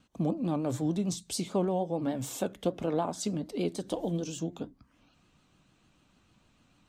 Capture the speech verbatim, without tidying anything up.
Ik moet naar een voedingspsycholoog om mijn fucked-up relatie met eten te onderzoeken.